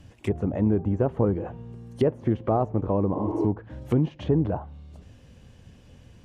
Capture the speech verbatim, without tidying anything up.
gibt's am Ende dieser Folge. Jetzt viel Spaß mit Raul im Aufzug, wünscht Schindler.